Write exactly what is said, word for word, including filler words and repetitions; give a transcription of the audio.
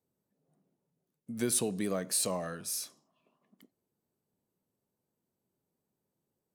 This will be like SARS.